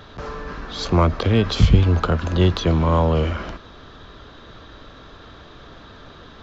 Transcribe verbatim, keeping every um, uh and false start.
смотреть фильм как дети малые